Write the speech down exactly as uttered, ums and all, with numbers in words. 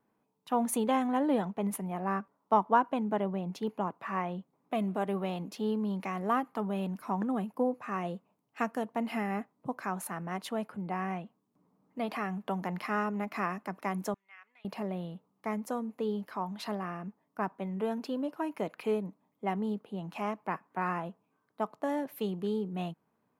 ธงสีแดงและเหลืองเป็นสัญลักษณ์บอกว่าเป็นบริเวณที่ปลอดภัยเป็นบริเวณที่มีการลาดตระเวนของหน่วยกู้ภัยหากเกิดปัญหาพวกเขาสามารถช่วยคุณได้ในทางตรงกันข้ามนะคะกับการจมน้ำในทะเลการโจมตีของฉลามกลับเป็นเรื่องที่ไม่ค่อยเกิดขึ้นและมีเพียงแค่ประปรายดร.ฟีบี เมก